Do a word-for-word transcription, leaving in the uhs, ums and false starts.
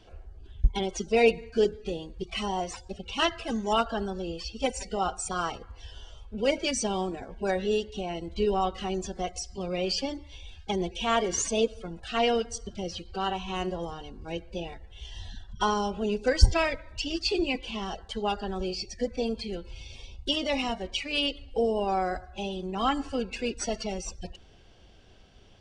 And it's a very good thing, because if a cat can walk on the leash, he gets to go outside with his owner, where he can do all kinds of exploration, and the cat is safe from coyotes because you've got a handle on him right there. Uh, when you first start teaching your cat to walk on a leash, it's a good thing to either have a treat or a non-food treat, such as a